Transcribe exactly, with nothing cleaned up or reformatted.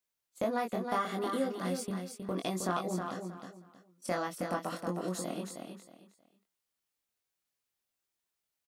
Sen laitan päähäni iltaisin, kun en saa unta. Sellaista tapahtuu usein.